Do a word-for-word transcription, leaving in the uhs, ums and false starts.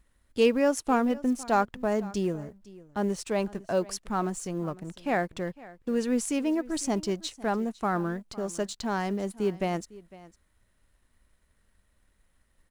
Gabriel's farm had been stalked by a dealer, on the strength of Oak's promising look and character, who was receiving a percentage from the farmer till such time as the advance